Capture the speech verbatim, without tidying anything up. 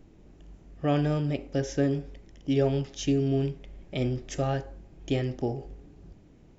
Ronald MacPherson Leong Chee Mun and Chua Thian Poh